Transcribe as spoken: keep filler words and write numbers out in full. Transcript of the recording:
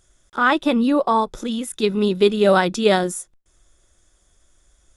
I can you all please give me video ideas?